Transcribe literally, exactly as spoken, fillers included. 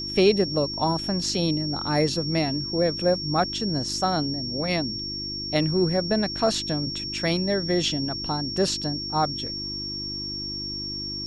faded look often seen in the eyes of men who have lived much in the sun and wind, and who have been accustomed to train their vision upon distant objects.